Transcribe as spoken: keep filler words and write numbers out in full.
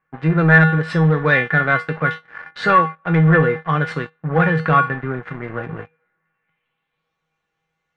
do the math in a similar way and kind of ask the question. So, I mean, really, honestly, what has God been doing for me lately?